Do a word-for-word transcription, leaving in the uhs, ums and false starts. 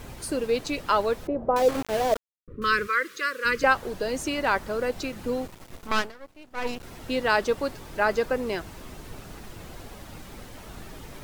सुरवेची आवडटी बायल म्हळ्यार मारवाडच्या राजा उदयसिंह राठौराची धूव मानवती बाई ही राजपूत राजकन्या.